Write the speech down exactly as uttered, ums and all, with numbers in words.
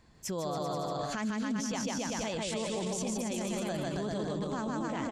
做哈尼印象，他也说我们现在有很多的文化污染。